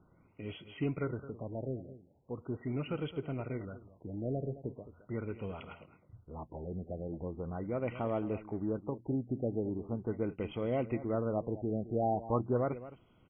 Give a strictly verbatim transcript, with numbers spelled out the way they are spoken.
es siempre respetar las reglas, porque si no se respetan las reglas, quien no las respeta pierde toda razón. La polémica del dos de mayo ha dejado al descubierto críticas de dirigentes del P S O E al titular de la presidencia por llevar